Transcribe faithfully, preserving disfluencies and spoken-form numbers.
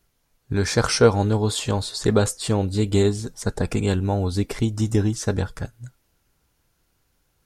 Le chercheur en neurosciences Sebastian Dieguez s'attaque également aux écrits d'Idriss Aberkane.